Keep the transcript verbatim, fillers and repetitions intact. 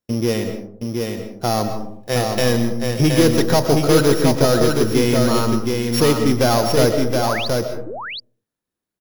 game, in game, um, and, and, and he gets a couple he courtesy targets a game on safety valve, safety valve type.